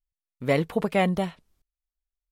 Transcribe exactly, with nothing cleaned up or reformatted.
Valgpropaganda